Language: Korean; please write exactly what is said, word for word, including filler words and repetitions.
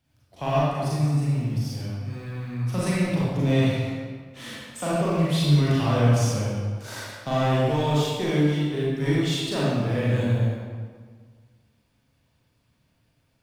과학 교생 선생님이 있어요. 음. 선생님 덕분에 쌍떡잎 식물 다 외웠어요. 아 이거 쉽게 외우기, 외우기 쉽지 않은데